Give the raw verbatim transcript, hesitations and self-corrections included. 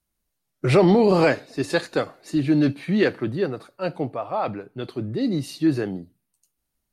J'en mourrais, c'est certain, si je ne puis applaudir notre incomparable, notre délicieux ami.